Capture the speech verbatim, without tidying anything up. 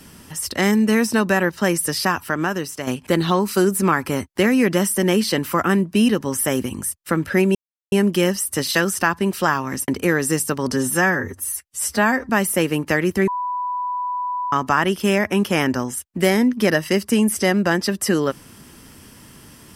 And there's no better place to shop for Mother's Day than Whole Foods Market. They're your destination for unbeatable savings, from premium gifts to show-stopping flowers and irresistible desserts. Start by saving thirty-three percent on body care and candles. Then get a fifteen-stem bunch of tulips